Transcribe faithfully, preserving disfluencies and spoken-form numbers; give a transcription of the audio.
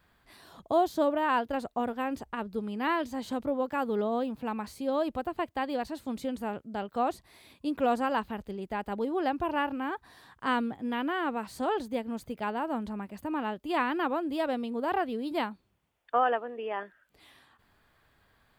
o sobre altres òrgans abdominals. Això provoca dolor, inflamació i pot afectar diverses funcions de, del cos, inclosa la fertilitat. Avui volem parlar-ne amb Nana Bassols, diagnosticada doncs, amb aquesta malaltia. Anna, bon dia, benvinguda a Ràdio Illa. Hola, bon dia.